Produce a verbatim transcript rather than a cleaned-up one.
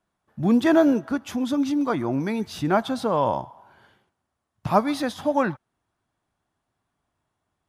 문제는 그 충성심과 용맹이 지나쳐서 다윗의 속을